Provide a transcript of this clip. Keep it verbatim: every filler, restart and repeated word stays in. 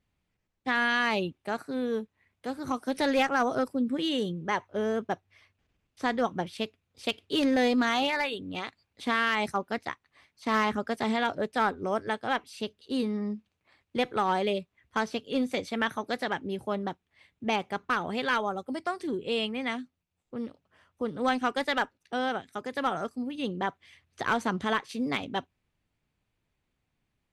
ใช่ก็คือก็คือเขาก็จะเรียกเราว่าเออคุณผู้หญิงแบบเออแบบสะดวกแบบเช็คเช็คอินเลยไหมอะไรอย่างเงี้ยใช่เขาก็จะใช่เขาก็จะให้เราเออจอดรถแล้วก็แบบเช็คอินเรียบร้อยเลยพอเช็คอินเสร็จใช่ไหมเขาก็จะแบบมีคนแบบแบกกระเป๋าให้เราอ่ะเราก็ไม่ต้องถือเองเนี่ยนะคุณคุณอ้วนเขาก็จะแบบเออแบบเขาก็จะบอกเราว่าคุณผู้หญิงแบบจะเอาสัมภาระชิ้นไหนแบบ